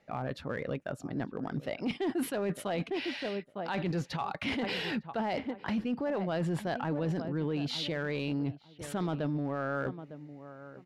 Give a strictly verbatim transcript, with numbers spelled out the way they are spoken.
auditory. Like that's my number one thing. so it's like, so it's like I can just talk. I can just talk. But I, I think what it was is that I wasn't really sharing some of the more